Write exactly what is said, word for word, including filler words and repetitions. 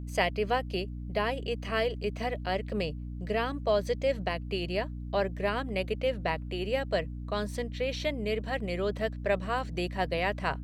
Sativa के diethyl ether अर्क में ग्राम पॉजिटिव बैक्टीरिया और ग्राम नेगेटिव बैक्टीरिया पर कॉन्सन्ट्रेशन निर्भर निरोधक प्रभाव देखा गया था।